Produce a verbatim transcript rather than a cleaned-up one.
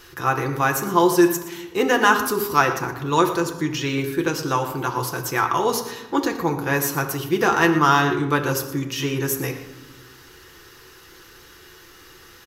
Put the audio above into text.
gerade im Weißen Haus sitzt. In der Nacht zu Freitag läuft das Budget für das laufende Haushaltsjahr aus und der Kongress hat sich wieder einmal über das Budget des nächsten